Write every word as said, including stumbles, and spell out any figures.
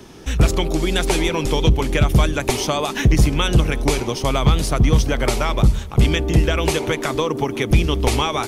Las concubinas te vieron todo porque era falda que usaba, y si mal no recuerdo su alabanza a Dios le agradaba. A mí me tildaron de pecador porque vino tomaba,